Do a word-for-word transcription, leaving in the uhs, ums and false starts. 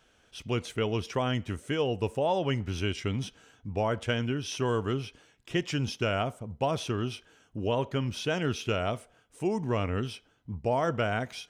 Splitsville is trying to fill the following positions: bartenders, servers, kitchen staff, bussers, welcome center staff, food runners, barbacks,